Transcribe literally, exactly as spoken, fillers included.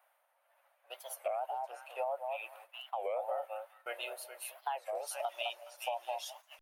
which is rather than pure wheat, however, produces hydrosamine formation.